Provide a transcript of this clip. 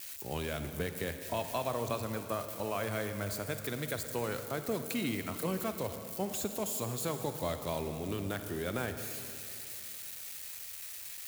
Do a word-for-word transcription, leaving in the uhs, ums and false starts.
on jäänyt veke. A- avaruusasemilta ollaan ihan ihmeessä. Hetkinen, mikäs toi? Ai toi on Kiina. Oi kato, onko se tossahan? Se on koko aika ollut, mun nyt näkyy ja näin.